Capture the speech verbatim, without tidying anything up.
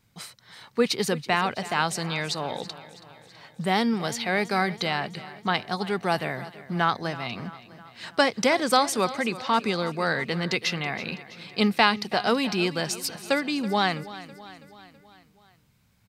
which is about a thousand years old. Then was Herregard dead, my elder brother, not living. But dead is also a pretty popular word in the dictionary. In fact, the O E D lists thirty-one